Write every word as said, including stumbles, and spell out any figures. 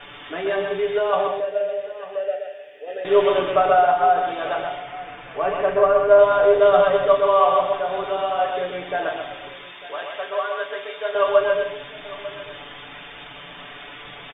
من يهد الله فلا مضل له ومن يضلل فلا هادي له واشهد ان لا اله الا الله وحده لا شريك له واشهد ان سيدنا ونبينا